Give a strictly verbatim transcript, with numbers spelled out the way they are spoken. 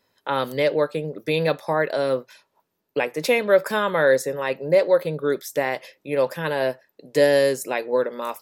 um, networking, being a part of like the Chamber of Commerce and like networking groups that, you know, kind of does like word of mouth